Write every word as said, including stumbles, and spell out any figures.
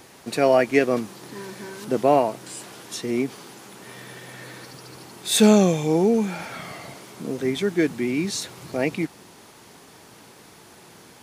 until I give them mm-hmm. the box. See? So, well, these are good bees. Thank you.